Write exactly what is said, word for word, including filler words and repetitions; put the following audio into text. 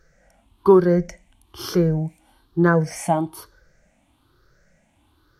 Gwryd, lliw, nawddsant.